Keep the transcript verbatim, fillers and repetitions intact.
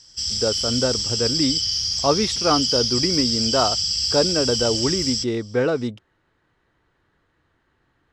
the ಸಂದರ್ಭದಲ್ಲಿ ಅವಿಶ್ರಾಂತ ದುಡಿಮೆಯಿಂದ ಕನ್ನಡದ ಉಳಿವಿಗೆ ಬೆಳವಿಗೆ